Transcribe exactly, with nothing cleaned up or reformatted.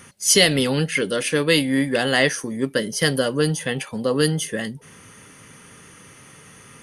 县名指的是位于原来属于本县的温泉城的温泉。